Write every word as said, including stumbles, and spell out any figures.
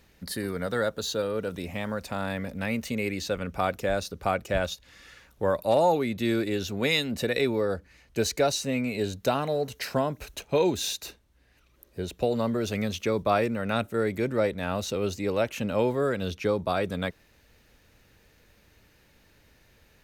To another episode of the Hammer Time nineteen eighty-seven podcast, the podcast where all we do is win. Today we're discussing, is Donald Trump toast? His poll numbers against Joe Biden are not very good right now, so is the election over, and is Joe Biden the next...